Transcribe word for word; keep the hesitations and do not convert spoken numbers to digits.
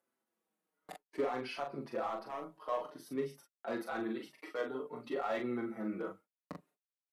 Für ein Schattentheater braucht es nichts als eine Lichtquelle und die eigenen Hände.